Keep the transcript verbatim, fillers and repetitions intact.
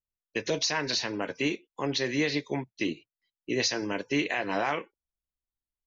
De Tots Sants a Sant Martí, onze dies i comptí, i de Sant Martí a Nadal...